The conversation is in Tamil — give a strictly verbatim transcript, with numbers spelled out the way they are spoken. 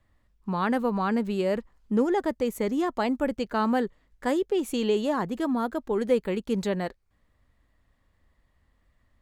மாணவ மாணவியர் நூலகத்தை சரியா பயன்படுத்திக்காமல் கைபேசியிலேயே அதிகமாக பொழுதை கழிக்கின்றனர்.